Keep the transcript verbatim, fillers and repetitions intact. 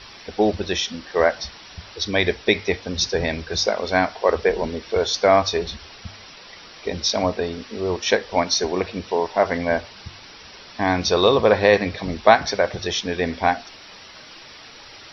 the ball position correct has made a big difference to him, because that was out quite a bit when we first started. Again, some of the real checkpoints that we're looking for, having the hands a little bit ahead and coming back to that position at impact.